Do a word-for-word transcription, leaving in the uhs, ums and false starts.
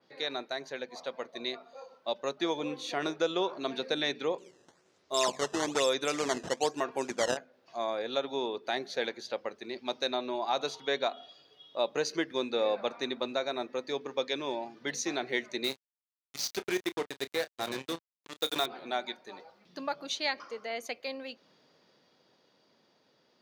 ನಾನು ಥ್ಯಾಂಕ್ಸ್ ಹೇಳಕ್ಕೆ ಇಷ್ಟಪಡ್ತೀನಿ. ಪ್ರತಿಯೊಂದು ಕ್ಷಣದಲ್ಲೂ ನಮ್ಮ ಜೊತೆಲೇ ಇದ್ದರು, ಪ್ರತಿಯೊಂದು ಇದರಲ್ಲೂ ನಮ್ಮ ಸಪೋರ್ಟ್ ಮಾಡ್ಕೊಂಡಿದ್ದಾರೆ. ಎಲ್ಲರಿಗೂ ಥ್ಯಾಂಕ್ಸ್ ಹೇಳಕ್ಕೆ ಇಷ್ಟಪಡ್ತೀನಿ. ಮತ್ತು ನಾನು ಆದಷ್ಟು ಬೇಗ ಪ್ರೆಸ್ ಮೀಟ್ಗೊಂದು ಬರ್ತೀನಿ. ಬಂದಾಗ ನಾನು ಪ್ರತಿಯೊಬ್ಬರ ಬಗ್ಗೆನೂ ಬಿಡಿಸಿ ನಾನು ಹೇಳ್ತೀನಿ. ಇಷ್ಟು ಪ್ರೀತಿ ಕೊಟ್ಟಿದ್ದಕ್ಕೆ ನಾನೆಂದು ಕೃತಜ್ಞನಾಗಿರ್ತೀನಿ. ತುಂಬ ಖುಷಿ ಆಗ್ತಿದೆ. Second week